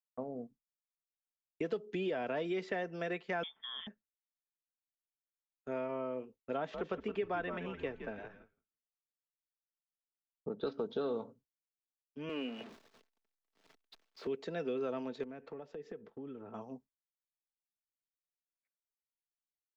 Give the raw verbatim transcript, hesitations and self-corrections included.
ओ, ये तो पी आ रहा है, ये शायद मेरे ख्याल अ, राष्ट्रपति के बारे में ही कहता है। सोचो सोचो। हम्म सोचने दो जरा मुझे, मैं थोड़ा सा इसे भूल रहा हूँ।